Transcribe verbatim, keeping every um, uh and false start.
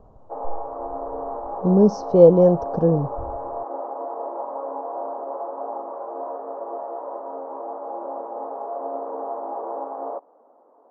Мыс Фиолент, Крым.